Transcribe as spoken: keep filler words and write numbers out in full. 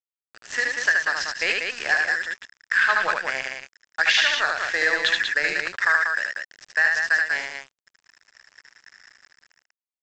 Citizens must make the effort, come what may. I shall not fail to make part of it as best I may.